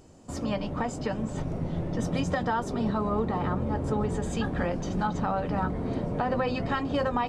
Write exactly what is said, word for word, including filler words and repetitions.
Ask me any questions. Just please don't ask me how old I am. That's always a secret, not how old I am. By the way, you can hear the mic.